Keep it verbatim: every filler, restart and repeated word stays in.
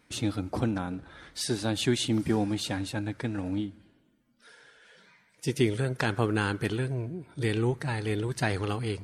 修行很困难，事实上修行比我们想象的更容易。จริงๆเรื่องการภาวนาเป็นเรื่องเรียนรู้กายเรียนรู้ใจของเราเอง